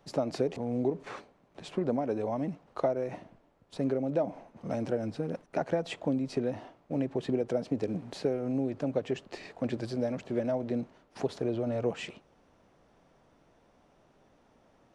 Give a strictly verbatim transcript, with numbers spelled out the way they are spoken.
În țări, un grup destul de mare de oameni care se îngrămădeau la intrarea în țară, a creat și condițiile unei posibile transmiteri. Să nu uităm că acești concetățeni de-ai noștri veneau din fostele zone roșii.